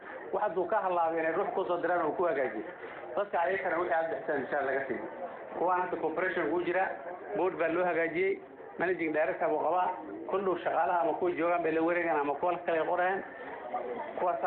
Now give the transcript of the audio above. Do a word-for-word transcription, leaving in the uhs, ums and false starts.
واحد وكاه الله يعني نروح قصة دران وكوها جاي بس عليك أنا وقعد بحسن إن شاء الله قسم هو عنده كوبريشن وجرا بود بلوها جاي مانجينج دايركتور أبو غباء كله شغالها مكوي جوان بلورين أنا مكوال كلي قرآن